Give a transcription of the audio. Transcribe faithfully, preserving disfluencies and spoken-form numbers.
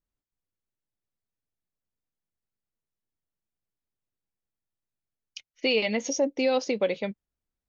Sí, en ese sentido, sí, por ejemplo.